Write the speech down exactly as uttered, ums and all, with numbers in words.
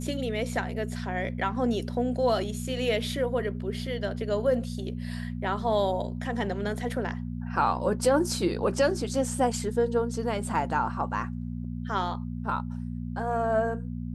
心里面想一个词儿，然后你通过一系列是或者不是的这个问题，然后看看能不能猜出来。好，我争取我争取这次在十分钟之内猜到，好吧？好，好，呃。